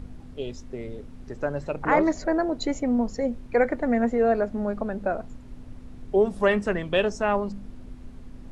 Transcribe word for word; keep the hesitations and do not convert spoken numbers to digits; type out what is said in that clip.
este, que está en Star Plus. Ay, me suena muchísimo, sí. Creo que también ha sido de las muy comentadas. Un Friends a la inversa, un